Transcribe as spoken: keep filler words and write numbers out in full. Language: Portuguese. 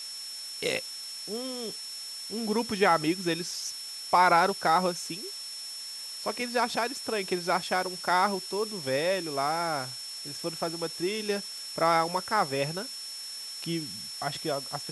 É, um, um grupo de amigos, eles pararam o carro assim, só que eles acharam estranho, que eles acharam um carro todo velho lá, eles foram fazer uma trilha pra uma caverna, que acho que as pessoas